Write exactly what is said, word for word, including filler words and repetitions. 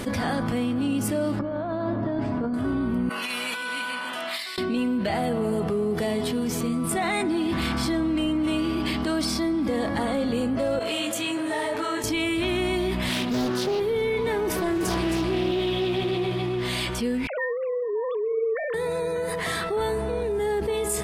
他陪你走过的风雨，明白我不该出现在你生命里，多深的爱恋都已经来不及，你只能放弃，就